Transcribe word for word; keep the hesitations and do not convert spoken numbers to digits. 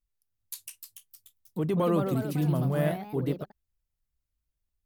ụdị gbara okirikiri ma nwee ụdị